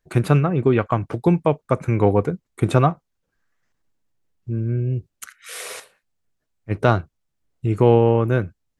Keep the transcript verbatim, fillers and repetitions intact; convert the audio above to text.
괜찮나? 이거 약간 볶음밥 같은 거거든? 괜찮아? 음, 일단 이거는